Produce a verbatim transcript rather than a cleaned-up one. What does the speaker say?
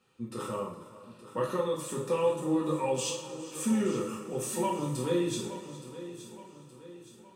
te gaan. Maar kan het vertaald worden als vurig of vlammend wezen?